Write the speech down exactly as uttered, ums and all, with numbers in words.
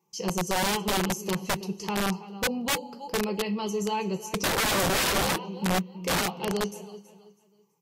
also sagen, ist dafür totaler Humbug, können wir gleich mal so sagen. Das geht ja auch. Genau, also